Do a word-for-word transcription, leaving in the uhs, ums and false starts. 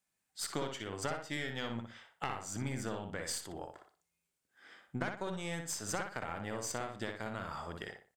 Skočil za tieňom a zmizol bez stôp. Nakoniec zachránil sa vďaka náhode.